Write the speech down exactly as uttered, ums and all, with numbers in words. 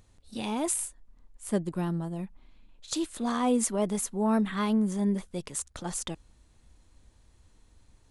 "Yes," said the grandmother. "She flies where the swarm hangs in the thickest cluster."